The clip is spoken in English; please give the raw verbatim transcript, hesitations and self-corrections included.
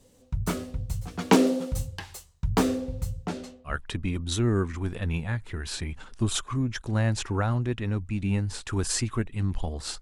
To be observed with any accuracy, though Scrooge glanced round it in obedience to a secret impulse.